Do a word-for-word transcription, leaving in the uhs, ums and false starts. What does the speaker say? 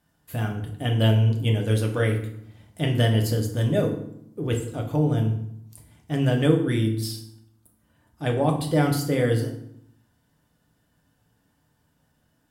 found. And then, you know, there's a break. And then it says the note with a colon. And the note reads, I walked downstairs